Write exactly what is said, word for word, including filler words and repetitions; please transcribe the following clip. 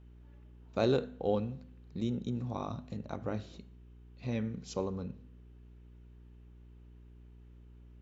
Violet Oon, Linn in Hua and Abraham Solomon.